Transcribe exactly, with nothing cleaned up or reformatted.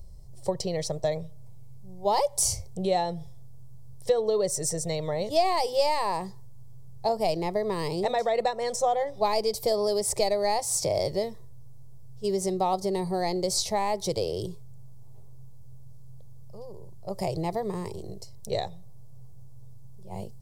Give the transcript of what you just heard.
fourteen or something. What? Yeah. Phil Lewis is his name, right? Yeah, yeah. Okay, never mind. Am I right about manslaughter? Why did Phil Lewis get arrested? He was involved in a horrendous tragedy. Ooh, okay, never mind. Yeah. Yikes.